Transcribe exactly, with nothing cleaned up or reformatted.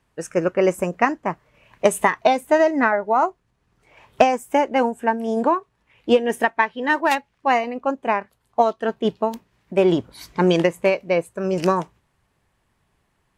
es que es lo que les encanta. Está este del narwhal, este de un flamingo, y en nuestra página web pueden encontrar otro tipo de libros, también de este, de este mismo